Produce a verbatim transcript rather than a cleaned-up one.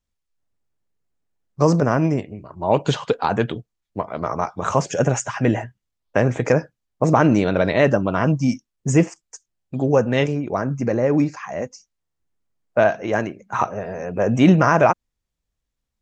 غصب عني ما ما عدتش اطيق قعدته. ما ما ما ما- خلاص مش قادر استحملها. فاهم الفكره؟ غصب عني، ما انا بني ادم، ما انا عندي زفت جوه دماغي وعندي بلاوي في حياتي. فيعني ه- آه، بديل معاه بالعكس.